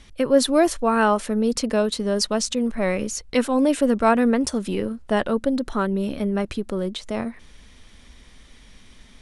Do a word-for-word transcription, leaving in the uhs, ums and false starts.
It was worthwhile for me to go to those western prairies, if only for the broader mental view that opened upon me in my pupillage there.